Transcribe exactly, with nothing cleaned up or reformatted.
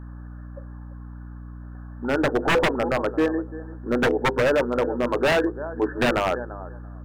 Mnaenda kukopa, mnanunua masheni, mnaenda kukopa hela, mnaenda kununua magari, mshindana wapi?